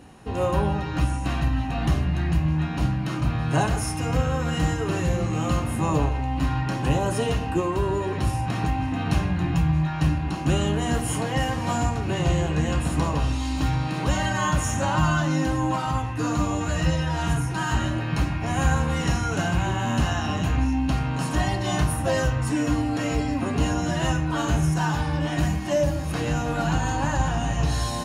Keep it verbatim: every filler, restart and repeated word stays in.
No, that story will unfold as it goes. Many friends, my many foes. When I saw you walk away last night, I realized the stranger felt to me when you left my side, and it didn't feel right.